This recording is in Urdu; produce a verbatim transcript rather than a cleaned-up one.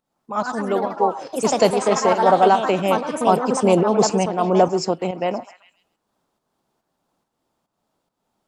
معصوم لوگوں کو اس طریقے سے ورغلاتے ہیں اور کتنے لوگ اس میں ملوث ہوتے ہیں بہنوں.